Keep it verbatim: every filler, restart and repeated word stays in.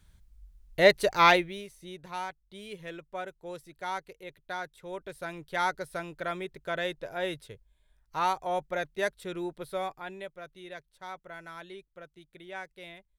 HIV सीधा T helper कोशिकाक एकटा छोट सङ्ख्याक सङ्क्रमित करैत अछि आ अप्रत्यक्ष रूपसँ अन्य प्रतिरक्षा प्रणालीक प्रतिक्रियाकेँ